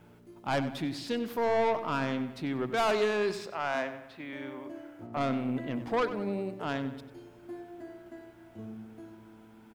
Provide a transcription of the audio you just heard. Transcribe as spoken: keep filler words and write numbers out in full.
I'm too sinful, I'm too rebellious, I'm too unimportant, I'm